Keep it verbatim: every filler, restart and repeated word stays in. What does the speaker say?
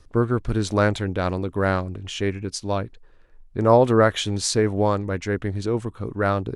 Burger put his lantern down on the ground and shaded its light, in all directions save one by draping his overcoat round it.